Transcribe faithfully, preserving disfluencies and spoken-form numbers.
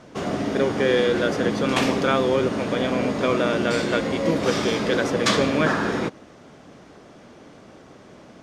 Creo que la selección nos ha mostrado, hoy los compañeros han mostrado la, la, la actitud pues, que, que la selección muestra.